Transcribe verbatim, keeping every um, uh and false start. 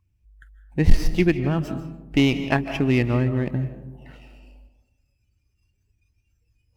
This stupid mouse is being actually annoying right now.